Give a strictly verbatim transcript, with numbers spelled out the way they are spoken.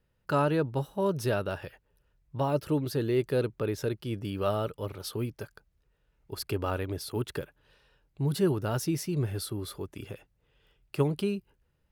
कार्य बहुत ज़्यादा है, बाथरूम से लेकर परिसर की दीवार और रसोई तक। उसके बारे में सोचकर मुझे उदासी सी महसूस होती है, क्योंकि